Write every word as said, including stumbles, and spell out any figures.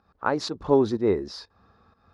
I suppose it is.